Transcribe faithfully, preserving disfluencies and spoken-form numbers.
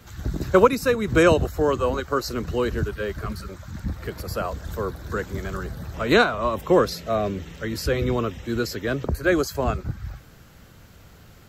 Hey, what do you say we bail before the only person employed here today comes and kicks us out for breaking and entering? Uh, yeah, uh, of course. Um, are you saying you want to do this again? Today was fun.